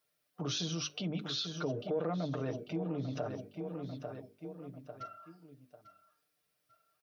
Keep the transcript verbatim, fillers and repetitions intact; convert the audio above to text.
Processos químics que ocorren amb reactiu limitant.